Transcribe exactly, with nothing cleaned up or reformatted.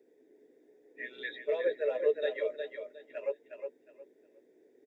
en les proves de la Ronda York.